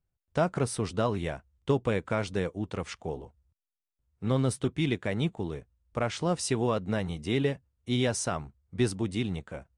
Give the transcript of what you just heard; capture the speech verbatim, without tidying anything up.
Так рассуждал я, топая каждое утро в школу. Но наступили каникулы, прошла всего одна неделя, и я сам, без будильника,